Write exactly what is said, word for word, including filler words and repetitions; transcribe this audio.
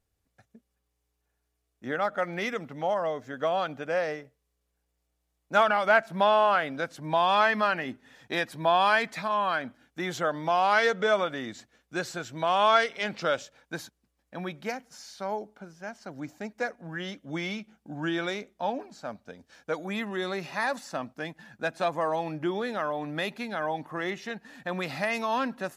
You're not going to need them tomorrow if you're gone today. No, no, that's mine. That's my money. It's my time. These are my abilities. This is my interest. This, and we get so possessive. We think that re, we really own something, that we really have something that's of our own doing, our own making, our own creation, and we hang on to